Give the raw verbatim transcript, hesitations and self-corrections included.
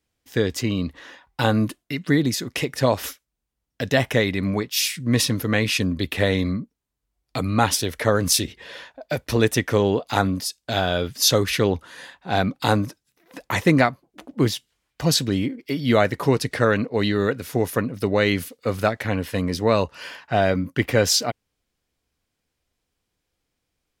thirteen. And it really sort of kicked off a decade in which misinformation became a massive currency, a political and uh, social. Um, and I think that was possibly, you either caught a current or you were at the forefront of the wave of that kind of thing as well. Um, because I